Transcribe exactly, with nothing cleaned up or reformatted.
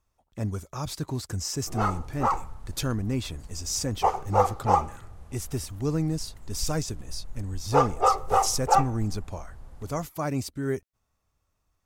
And with obstacles consistently impending, determination is essential in overcoming them. It's this willingness, decisiveness, and resilience that sets Marines apart. With our fighting spirit,